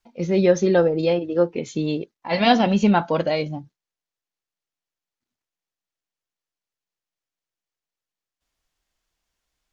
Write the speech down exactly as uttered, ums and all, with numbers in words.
Ese yo sí lo vería y digo que sí, al menos a mí sí me aporta esa.